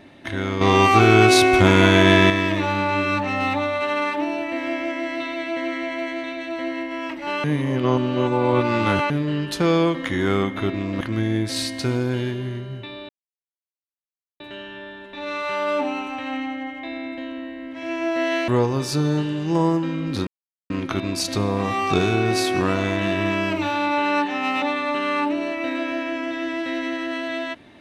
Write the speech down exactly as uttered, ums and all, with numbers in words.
Kill this pain. Pain on the one in Tokyo couldn't make me stay. Umbrellas in London couldn't stop this rain.